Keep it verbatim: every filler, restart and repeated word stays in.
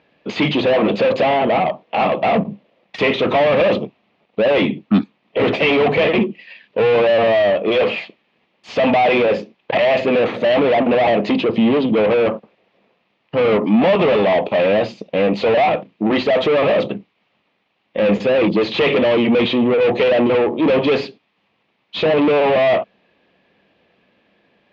the teacher's having a tough time, I'll, I'll, I'll text or call her husband. Hey, hmm. everything okay? Or uh, if somebody has passed in their family, I know I had a teacher a few years ago, her her mother-in-law passed, and so I reached out to her husband and said, hey, just checking on you, make sure you're okay. I know, you know, just showing a little, uh,